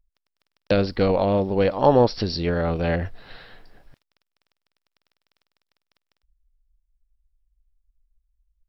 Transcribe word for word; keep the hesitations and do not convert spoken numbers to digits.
does go all the way almost to zero there.